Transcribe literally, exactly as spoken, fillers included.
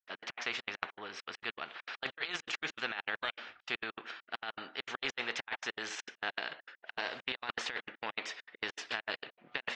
uh, the taxation example was, was a good one. Like, there is the truth of the matter to um, if raising the taxes uh, uh, beyond a certain point is uh, beneficial